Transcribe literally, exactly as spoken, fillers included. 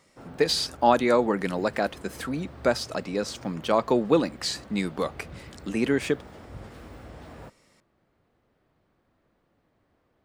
This audio, we're going to look at the three best ideas from Jocko Willink's new book, Leadership.